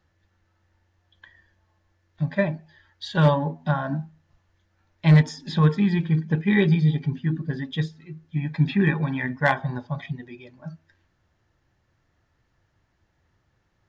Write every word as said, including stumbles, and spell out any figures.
Okay, so um, and it's so it's easy. The period's easy to compute because it just it, you compute it when you're graphing the function to begin with.